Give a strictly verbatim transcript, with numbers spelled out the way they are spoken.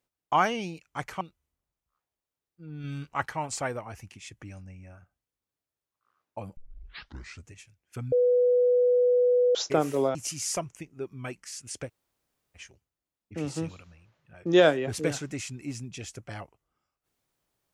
I I can't mm, I can't say that I think it should be on the uh, on special edition. For me, standalone, it is something that makes the special. If you mm-hmm. see what I mean, you know, yeah, yeah. The special yeah. edition isn't just about